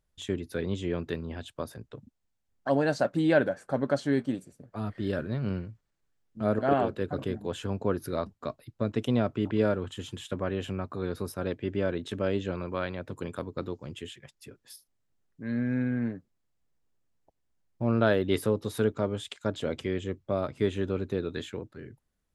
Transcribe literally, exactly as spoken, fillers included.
収率は にじゅうよんてんにはちパーセント。あ、思い出した。ピーアール です。株価収益率ですね。あ、ピーアール ね。うん。アールオー が低下傾向、資本効率が悪化。一般的には ピービーアール を中心としたバリエーションの悪化が予想され、ピービーアールいち 倍以上の場合には特に株価動向に注視が必要です。うーん。本来理想とする株式価値は きゅうじゅうパーセント、きゅうじゅうドル程度でしょうという。